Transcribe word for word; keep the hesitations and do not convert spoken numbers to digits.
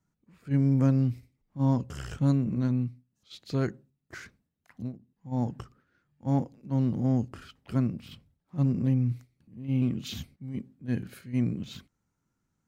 Vimben, Haken, Stek, Hawk, Orton, Ork, Trans, Hunting, Ease, Meet the Fins.